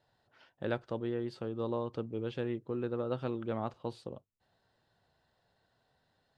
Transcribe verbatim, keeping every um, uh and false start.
علاج طبيعي، صيدلة، طب بشري، كل ده بقى دخل جامعات خاصة بقى.